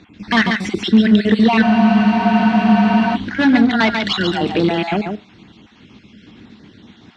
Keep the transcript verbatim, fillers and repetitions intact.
อ่านสิทธิวันนี้หรือยังเรื่องนั้นกลายเป็นข่าวใหญ่ไปแล้ว